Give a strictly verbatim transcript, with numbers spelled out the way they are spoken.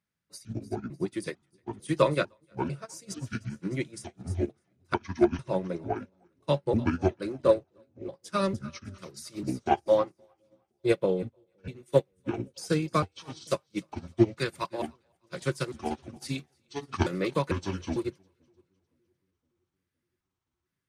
時常會主席、民主黨人喺黑斯五月二十五號提出一項名為確保美國領導和參與全球事務法案。呢一部篇幅四百五十頁嘅法案提出增強投資，增強美國嘅政府。